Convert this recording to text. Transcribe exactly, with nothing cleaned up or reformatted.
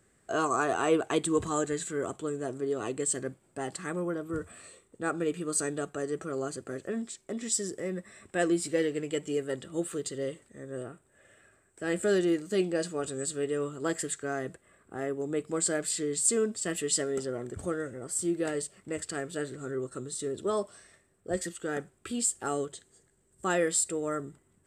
Uh, I, I, I do apologize for uploading that video, I guess, at a bad time or whatever. Not many people signed up, but I did put a lot of surprise and interest in, but at least you guys are going to get the event, hopefully today. And, uh, without any further ado, thank you guys for watching this video. Like, subscribe. I will make more Snap series soon. Snap series seventy is around the corner, and I'll see you guys next time. Snap series one hundred will come soon as well. Like, subscribe. Peace out. Firestorm.